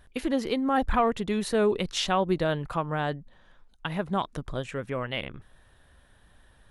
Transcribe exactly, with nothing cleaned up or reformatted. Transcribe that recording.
If it is in my power to do so, it shall be done, comrade. I have not the pleasure of your name."